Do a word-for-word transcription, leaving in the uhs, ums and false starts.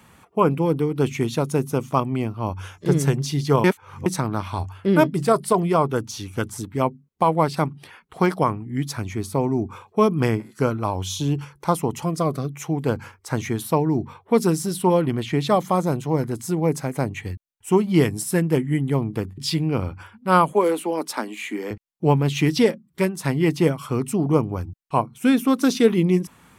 或很多很多的学校在这方面哈的成绩就非常的好。嗯、那比较重要的几个指标，包括像推广与产学收入，或每个老师他所创造出的产学收入，或者是说你们学校发展出来的智慧财产权所衍生的运用的金额，那或者说产学，我们学界跟产业界合著论文。好，所以说这些零零